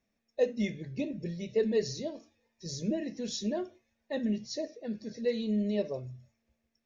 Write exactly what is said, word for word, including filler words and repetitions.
ad d-ibeggen belli tamaziɣt tezmer i tussna am nettat am tutlayin-nniḍen.